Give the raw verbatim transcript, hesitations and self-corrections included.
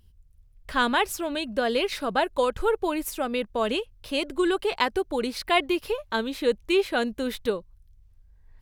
খামার শ্রমিক দলের সবার কঠোর পরিশ্রমের পরে ক্ষেতগুলোকে এত পরিষ্কার দেখে আমি সত্যিই সন্তুষ্ট।